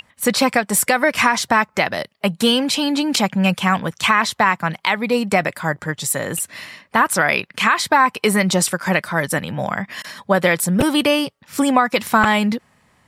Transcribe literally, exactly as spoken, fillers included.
So check out Discover Cashback Debit, a game-changing checking account with cash back on everyday debit card purchases. That's right, cashback isn't just for credit cards anymore. Whether it's a movie date, flea market find,